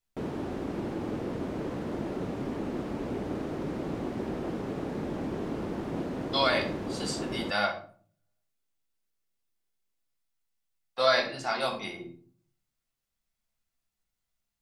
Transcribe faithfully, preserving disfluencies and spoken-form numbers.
对，是实体的。对，日常用品。